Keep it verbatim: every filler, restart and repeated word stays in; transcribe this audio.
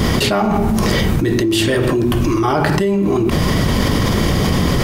mit dem Schwerpunkt Marketing und